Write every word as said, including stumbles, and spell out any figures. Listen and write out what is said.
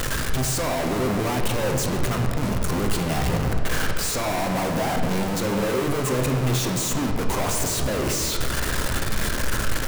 He saw little black heads become pink looking at him. Saw by that means a wave of recognition sweep across the space.